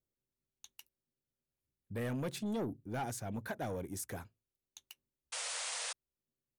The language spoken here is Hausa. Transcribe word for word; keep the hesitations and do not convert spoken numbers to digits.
Da yammacin yau za a samu kaɗawar iska.